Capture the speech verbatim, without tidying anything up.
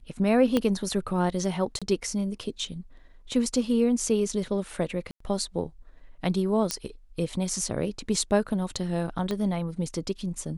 If Mary Higgins was required as a help to Dixon in the kitchen, she was to hear and see as little of Frederick as possible, and he was, if necessary, to be spoken of to her under the name of Mister Dickinson.